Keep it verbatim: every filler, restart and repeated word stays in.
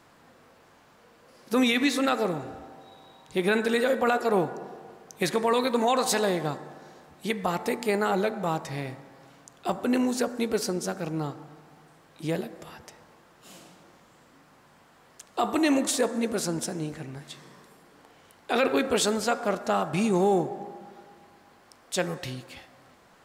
तुम ये भी सुना करो, ये ग्रंथ ले जाओ पढ़ा करो, इसको पढ़ोगे तुम और अच्छा लगेगा। ये बातें कहना अलग बात है, अपने मुंह से अपनी प्रशंसा करना ये अलग बात है। अपने मुख से अपनी प्रशंसा नहीं करना चाहिए। अगर कोई प्रशंसा करता भी हो चलो ठीक है,